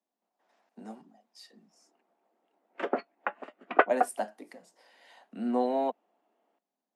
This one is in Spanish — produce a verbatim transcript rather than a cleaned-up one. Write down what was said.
No manches. ¿Cuáles tácticas? No,